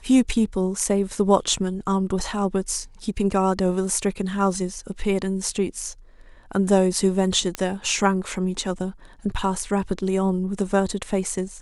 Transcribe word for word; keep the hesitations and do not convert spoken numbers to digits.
Few people, save the watchmen armed with halberds, keeping guard over the stricken houses, appeared in the streets, and those who ventured there shrank from each other and passed rapidly on with averted faces.